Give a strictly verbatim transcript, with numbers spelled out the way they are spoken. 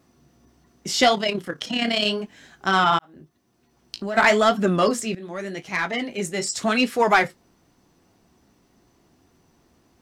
shelving for canning. Um, what I love the most, even more than the cabin, is this twenty-four by